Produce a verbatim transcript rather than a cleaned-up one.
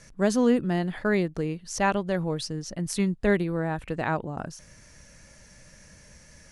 Resolute men hurriedly saddled their horses, and soon thirty were after the outlaws.